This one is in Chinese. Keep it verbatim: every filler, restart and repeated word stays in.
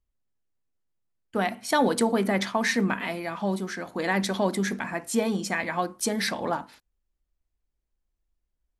对，像我就会在超市买，然后就是回来之后就是把它煎一下，然后煎熟了。